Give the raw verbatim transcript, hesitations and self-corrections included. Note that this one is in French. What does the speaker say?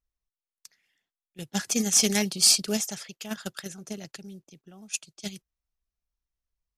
Le Parti national du Sud-Ouest africain représentait la communauté blanche du territoire.